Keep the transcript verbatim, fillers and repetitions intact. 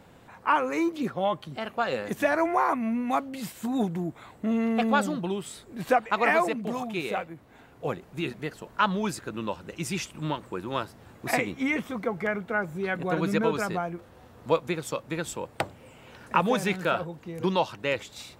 além de rock. Era qual é? Isso era uma, um absurdo. Um, é quase um blues. Sabe? Agora, é você um por blues, quê? Sabe? Olha, veja só, a música do Nordeste, existe uma coisa, uma, o é seguinte. isso que eu quero trazer agora então, no meu trabalho. Veja só, veja só. A Essa música do Nordeste,